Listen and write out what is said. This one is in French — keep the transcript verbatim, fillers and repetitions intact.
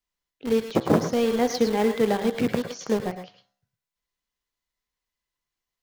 Les du Conseil national de la République slovaque.